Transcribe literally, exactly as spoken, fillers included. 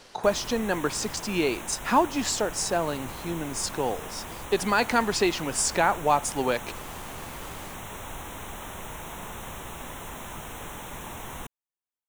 Question number sixty-eight. How'd you start selling human skulls? It's my conversation with Scott Watzlawick.